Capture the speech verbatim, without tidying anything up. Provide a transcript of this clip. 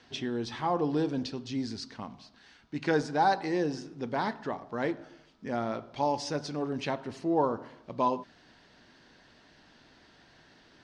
here is how to live until Jesus comes. Because that is the backdrop, right? Uh, Paul sets an order in chapter four about